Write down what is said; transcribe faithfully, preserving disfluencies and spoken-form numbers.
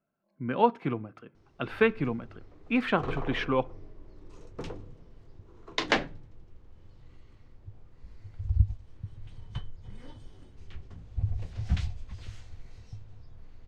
מאות קילומטרים, אלפי קילומטרים. אי אפשר פשוט לשלוח.